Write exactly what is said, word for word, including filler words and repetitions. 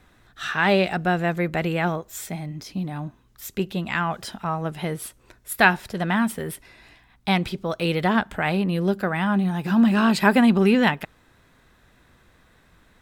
high above everybody else and, you know, speaking out all of his stuff to the masses. And people ate it up, right? And you look around and you're like, oh my gosh, how can they believe that guy?